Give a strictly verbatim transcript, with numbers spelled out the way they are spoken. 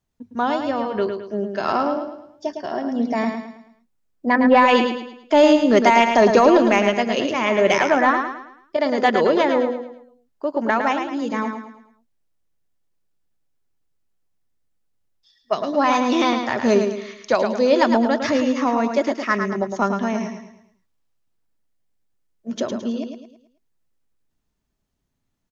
Mới vô được cỡ chắc cỡ nhiêu ta, năm giây, cái người ta từ chối lần bạn, người ta nghĩ là lừa đảo rồi đó, cái này người ta đuổi ra luôn. Cuối cùng đâu bán cái gì đâu. Vẫn qua nha, tại vì trộn vía là môn đó thi thôi, chứ thực hành là một phần thôi à. Trộn vía.